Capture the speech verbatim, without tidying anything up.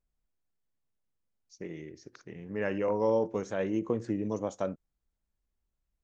Sí, sí, sí. Mira, yo pues ahí coincidimos bastante.